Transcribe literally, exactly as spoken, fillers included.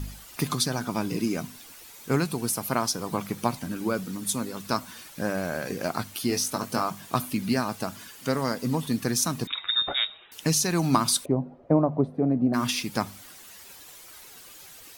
che cos'è la cavalleria. E ho letto questa frase da qualche parte nel web, non so in realtà eh, a chi è stata affibbiata, però è molto interessante. Essere un maschio è una questione di nascita.